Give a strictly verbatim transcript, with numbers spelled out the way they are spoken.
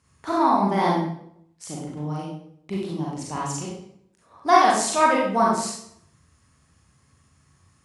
"Come on, then," said the boy, picking up his basket. "Let us start at once."